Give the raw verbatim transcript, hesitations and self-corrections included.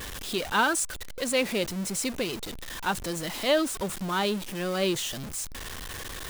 he asked, as I had anticipated, after the health of my relations.